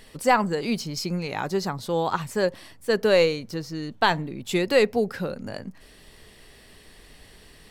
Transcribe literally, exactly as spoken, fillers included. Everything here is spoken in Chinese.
这样子的预期心理啊，就想说啊，这这对就是伴侣绝对不可能。